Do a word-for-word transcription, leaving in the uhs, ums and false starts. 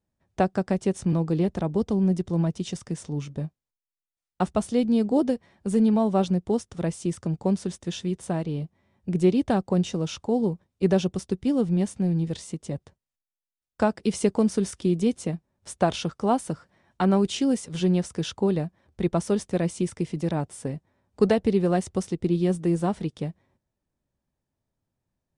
так как отец много лет работал на дипломатической службе. А в последние годы занимал важный пост в российском консульстве Швейцарии, где Рита окончила школу и даже поступила в местный университет. Как и все консульские дети, в старших классах она училась в Женевской школе при посольстве Российской Федерации, куда перевелась после переезда из Африки.